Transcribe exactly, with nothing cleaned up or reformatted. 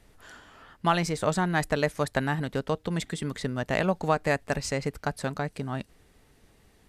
Mä olin siis osan näistä leffoista nähnyt jo tottumiskysymyksen myötä elokuvateatterissa ja sitten katsoin kaikki nuo